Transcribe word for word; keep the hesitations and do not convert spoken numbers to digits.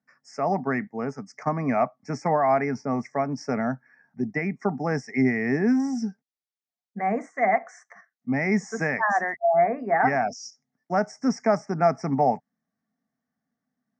celebrate Bliss. It's coming up. Just so our audience knows, front and center. The date for Bliss is May sixth. May sixth. Saturday, yeah. Yes. Let's discuss the nuts and bolts.